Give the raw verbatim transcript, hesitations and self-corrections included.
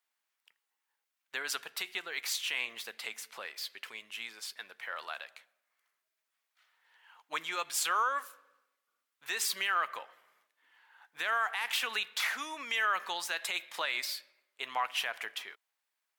there is a particular exchange that takes place between Jesus and the paralytic. When you observe this miracle, there are actually two miracles that take place in Mark chapter two.